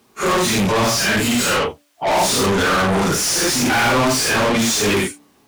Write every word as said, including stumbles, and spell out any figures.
Protein Plus, and Keto. Also, there are more than sixty add-ons to help you save